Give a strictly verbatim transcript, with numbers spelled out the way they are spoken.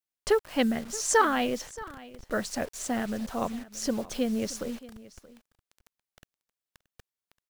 took him inside, burst out Sam and Tom simultaneously.